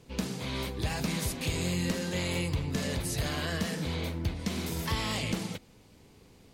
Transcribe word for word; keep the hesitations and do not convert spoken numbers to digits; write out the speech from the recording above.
Life is killing the time.